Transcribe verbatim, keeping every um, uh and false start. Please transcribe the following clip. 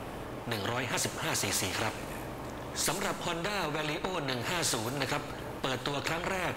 หนึ่งร้อยห้าสิบห้าซีซีครับสำหรับ Honda Vario หนึ่งห้าศูนย์นะครับเปิดตัวครั้งแรก